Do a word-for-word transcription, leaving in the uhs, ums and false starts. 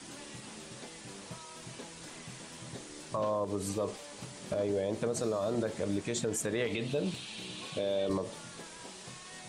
اه بالظبط. ايوه، يعني انت مثلا لو عندك ابلكيشن سريع جدا، آه ما